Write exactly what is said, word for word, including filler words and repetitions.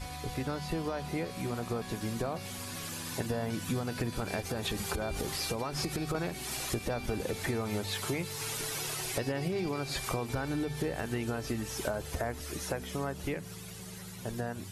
If you don't see it right here, you want to go to Window, and then you want to click on Essential Graphics. So once you click on it, the tab will appear on your screen, and then here you want to scroll down a little bit, and then you're going to see this uh, text section right here, and then